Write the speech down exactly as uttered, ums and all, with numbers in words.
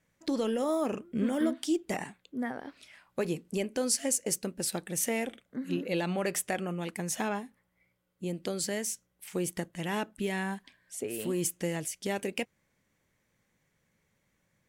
tu dolor, no uh-huh. lo quita. Nada. Oye, y entonces esto empezó a crecer, uh-huh. el, el amor externo no alcanzaba, y entonces fuiste a terapia, sí. fuiste al psiquiatra. ¿Qué?